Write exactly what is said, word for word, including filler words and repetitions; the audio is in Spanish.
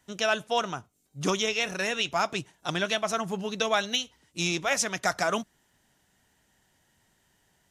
que dar forma. Yo llegué ready, papi. A mí lo que me pasaron fue un poquito de barniz y pues se me cascaron